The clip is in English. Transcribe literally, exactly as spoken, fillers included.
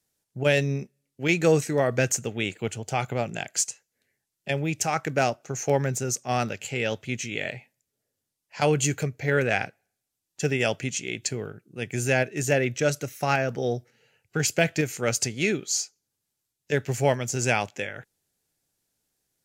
when we go through our bets of the week, which we'll talk about next, and we talk about performances on the K L P G A, how would you compare that to the L P G A Tour? Like, is that is that a justifiable perspective for us to use their performances out there?